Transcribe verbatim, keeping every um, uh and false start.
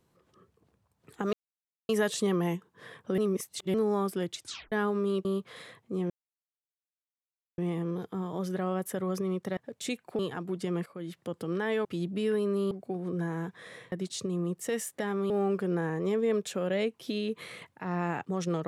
A my začneme limitiť minulosť, lečiť traumy, neviem, ozdravovať sa rôznymi čikmi a budeme chodiť potom na jogu, piť byliny, na tradičnými cestami, na neviem čo, reiki a možno